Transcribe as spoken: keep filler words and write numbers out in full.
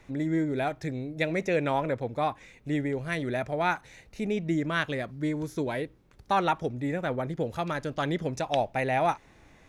รีวิวอยู่แล้วถึงยังไม่เจอน้องเดี๋ยวผมก็รีวิวให้อยู่แล้วเพราะว่าที่นี่ดีมากเลยอ่ะวิวสวยต้อนรับผมดีตั้งแต่วันที่ผมเข้ามาจนตอนนี้ผมจะออกไปแล้วอ่ะ